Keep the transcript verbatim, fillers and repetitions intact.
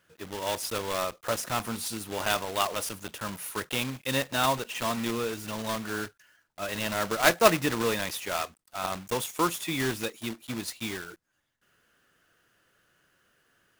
It will also, uh, press conferences will have a lot less of the term fricking in it now that Sean Nua is no longer uh, in Ann Arbor. I thought he did a really nice job. Um, those first two years that he, he was here,